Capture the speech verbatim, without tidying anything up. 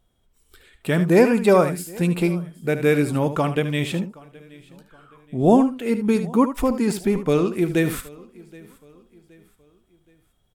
Can they rejoice thinking that there is no condemnation? Won't it be good for these people if they